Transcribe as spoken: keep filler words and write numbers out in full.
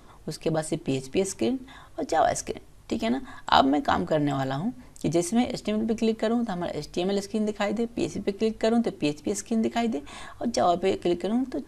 उसके बाद से पीएचपी स्क्रीन और जावा स्क्रीन, ठीक है ना। अब मैं काम करने वाला हूँ कि जैसे मैं एचटीएमएल पे क्लिक करूँ तो हमारा एचटीएमएल स्क्रीन दिखाई दे, पीएचपी पे क्लिक करूँ तो पीएचपी स्क्रीन दिखाई दे, और जावा पे क्लिक करूँ तो